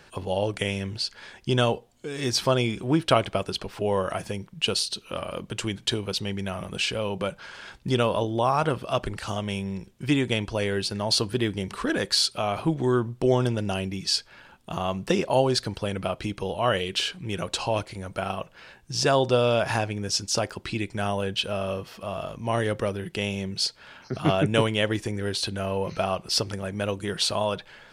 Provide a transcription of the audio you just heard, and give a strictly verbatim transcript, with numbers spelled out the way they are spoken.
of all games. You know, it's funny, we've talked about this before, I think just uh, between the two of us, maybe not on the show, but, you know, a lot of up-and-coming video game players and also video game critics uh, who were born in the nineties, um, they always complain about people our age, you know, talking about Zelda, having this encyclopedic knowledge of uh, Mario Brothers games, uh, knowing everything there is to know about something like Metal Gear Solid.